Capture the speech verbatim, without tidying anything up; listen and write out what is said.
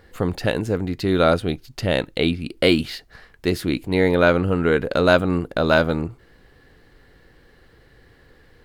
from ten seventy-two last week to ten eighty-eight this week, nearing eleven hundred, eleven eleven.